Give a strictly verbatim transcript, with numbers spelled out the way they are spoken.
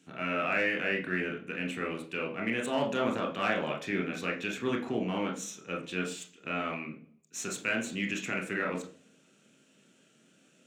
Uh, I I agree that the intro is dope. I mean, it's all done without dialogue too, and there's like just really cool moments of just um, suspense, and you just trying to figure out what's